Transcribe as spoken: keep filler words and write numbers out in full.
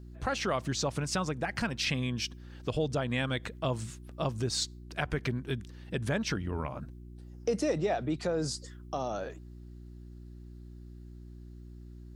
pressure off yourself. And it sounds like that kind of changed the whole dynamic of of this epic and, uh, adventure you were on. It did, yeah, because uh,